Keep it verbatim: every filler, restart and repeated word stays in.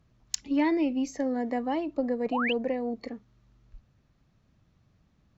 Яна и Висала, давай поговорим. Доброе утро.